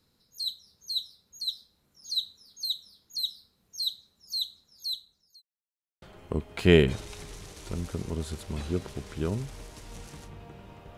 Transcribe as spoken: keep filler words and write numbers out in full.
Okay, dann könnten wir das jetzt mal hier probieren.